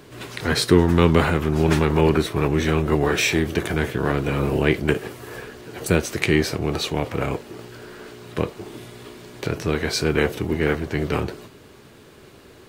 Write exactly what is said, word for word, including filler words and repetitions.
I still remember having one of my motors when I was younger where I shaved the connector rod down and lightened it. If that's the case, I'm going to swap it out. But that's, like I said, after we get everything done.